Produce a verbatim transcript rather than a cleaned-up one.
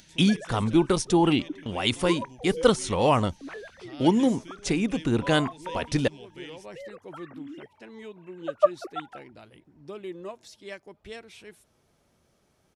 ഈ കമ്പ്യൂട്ടർ സ്റ്റോറിൽ വൈഫൈ എത്ര സ്ലോ ആണ്. ഒന്നും ചെയ്തു തീർക്കാൻ പറ്റില്ല.